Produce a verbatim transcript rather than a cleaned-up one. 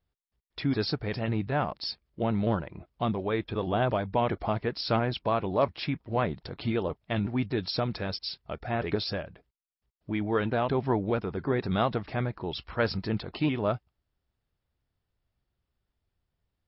To dissipate any doubts, one morning, on the way to the lab, I bought a pocket-sized bottle of cheap white tequila, and we did some tests, Apatia said. We were in doubt over whether the great amount of chemicals present in tequila